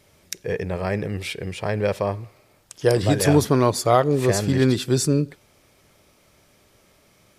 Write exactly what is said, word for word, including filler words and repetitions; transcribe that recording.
äh, Innereien im, im Scheinwerfer. Ja, hierzu muss man auch sagen, was viele nicht wissen,